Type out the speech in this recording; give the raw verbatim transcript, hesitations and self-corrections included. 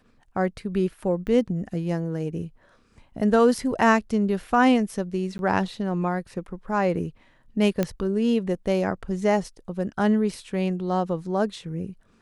are to be forbidden a young lady, and those who act in defiance of these rational marks of propriety make us believe that they are possessed of an unrestrained love of luxury,